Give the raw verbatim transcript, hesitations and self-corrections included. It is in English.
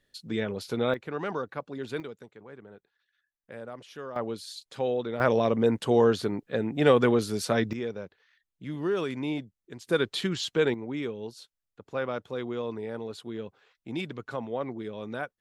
the analyst. And I can remember a couple of years into it thinking, wait a minute. And I'm sure I was told, and I had a lot of mentors, and, and, you know, there was this idea that you really need, instead of two spinning wheels, the play-by-play wheel and the analyst wheel, you need to become one wheel. And that